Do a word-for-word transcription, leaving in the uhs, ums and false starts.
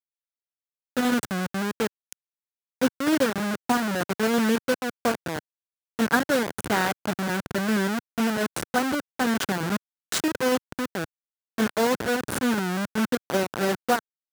An old earth seaman and his old earth wife